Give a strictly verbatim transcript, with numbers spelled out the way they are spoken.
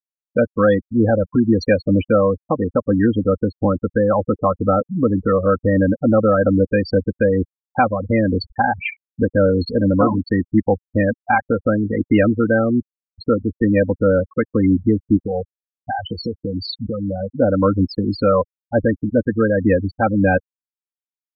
That's right. We had a previous guest on the show, probably a couple of years ago at this point, that they also talked about living through a hurricane. And another item that they said that they have on hand is cash, because in an emergency, people can't access things. A T Ms are down. So just being able to quickly give people cash assistance during that, that emergency. So I think that's a great idea, just having that